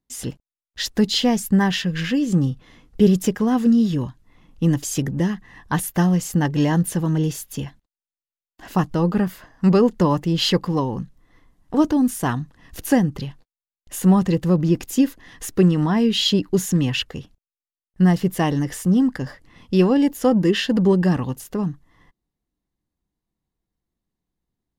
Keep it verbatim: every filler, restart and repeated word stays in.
мысль, что часть наших жизней перетекла в нее и навсегда осталась на глянцевом листе. Фотограф был тот еще клоун. Вот он сам, в центре, смотрит в объектив с понимающей усмешкой. На официальных снимках его лицо дышит благородством.